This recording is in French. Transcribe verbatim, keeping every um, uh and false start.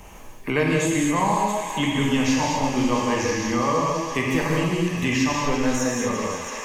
L'année suivante, il devient champion de Norvège junior et termine des championnats seniors.